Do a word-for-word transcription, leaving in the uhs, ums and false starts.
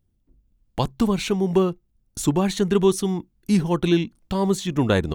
പത്ത് വർഷം മുമ്പ് സുഭാഷ് ചന്ദ്രബോസും ഈ ഹോട്ടലിൽ താമസിച്ചിട്ടുണ്ടായിരുന്നോ?